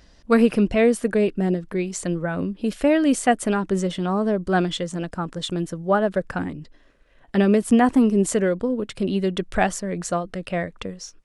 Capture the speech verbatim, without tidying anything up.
Where he compares the great men of Greece and Rome, he fairly sets in opposition all their blemishes and accomplishments of whatever kind, and omits nothing considerable which can either depress or exalt their characters.